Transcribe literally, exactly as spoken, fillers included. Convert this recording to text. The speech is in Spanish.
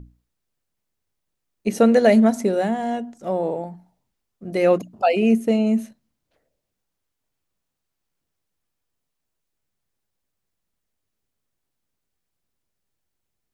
¿Y son de la misma ciudad o de otros países?